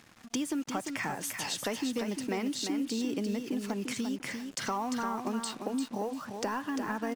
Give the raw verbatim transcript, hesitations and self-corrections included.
In diesem Podcast sprechen wir mit Menschen, die inmitten von Krieg, Trauma und Umbruch daran arbeiten,